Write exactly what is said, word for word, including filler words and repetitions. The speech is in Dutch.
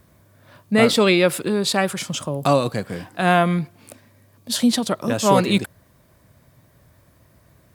Nee, maar... sorry, uh, cijfers van school. Oh, oké, okay, oké. Okay. Um, misschien zat er ook ja, wel een... I-